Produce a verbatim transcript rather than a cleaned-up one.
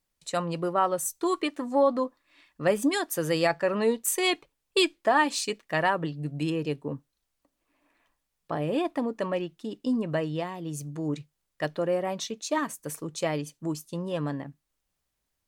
в чем не бывало, ступит в воду, возьмется за якорную цепь и тащит корабль к берегу. Поэтому-то моряки и не боялись бурь, которые раньше часто случались в устье Немана.